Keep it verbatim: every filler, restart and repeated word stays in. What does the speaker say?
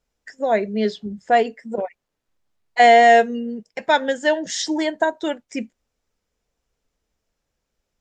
que dói mesmo, feio que dói. Um, epá, mas é um excelente ator, tipo,